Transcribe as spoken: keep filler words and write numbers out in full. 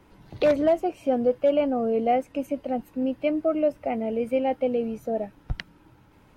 Es la sección de telenovelas que se transmiten por los canales de la televisora.